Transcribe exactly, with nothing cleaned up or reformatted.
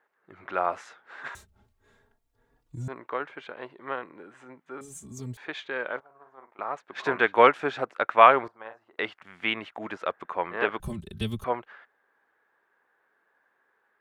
Im Glas. Sind Goldfische eigentlich immer, das, sind, das ist so ein Fisch, der einfach nur so ein Glas bekommt. Stimmt, der Goldfisch hat aquariumsmäßig echt wenig Gutes abbekommen. Ja. Der bekommt, der bekommt